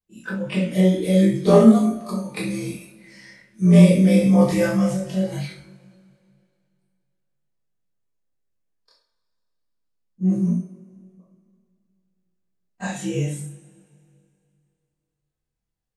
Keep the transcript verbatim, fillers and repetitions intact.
y como que el, el entorno como que me, me, me motiva más a entrenar. Ujú. Así es.